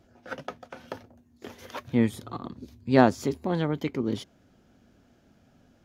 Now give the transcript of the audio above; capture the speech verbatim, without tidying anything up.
Here's, um, yeah, six points of articulation.